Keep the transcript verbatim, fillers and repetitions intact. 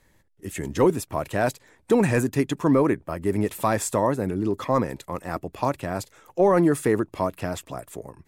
If you enjoyed this podcast, don't hesitate to promote it by giving it five stars and a little comment on Apple Podcast or on your favorite podcast platform.